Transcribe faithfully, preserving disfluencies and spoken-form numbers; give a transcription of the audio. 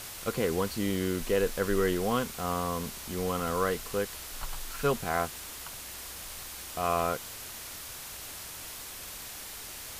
Okay, once you get it everywhere you want, um, you want to right click, fill path, uh,